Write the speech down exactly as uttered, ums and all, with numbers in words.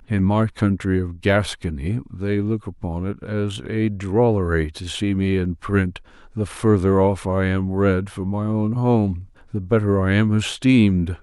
In my country of Gascony, they look upon it as a drollery to see me in print. The further off I am read from my own home, the better I am esteemed.